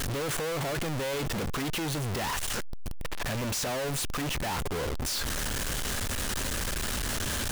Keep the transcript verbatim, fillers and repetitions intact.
Therefore hearken they to the preachers of death, and themselves preach backwards.